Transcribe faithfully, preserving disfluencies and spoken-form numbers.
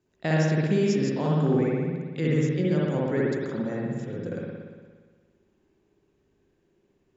As the case is ongoing, it is inappropriate to comment further.